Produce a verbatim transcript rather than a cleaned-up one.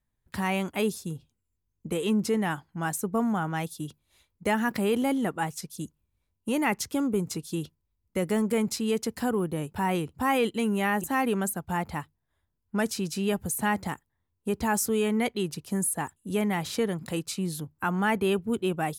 kayan aiki da injina masu ban mamaki, don haka ya lallaɓa ciki. Yana cikin bincike, da ganganci ya ci karo da fayil. Fayil ɗin ya sare masa fata. Maciji ya fusata, ya taso ya naɗe jikinsa yana shirin kai cizo, amma da ya buɗe baki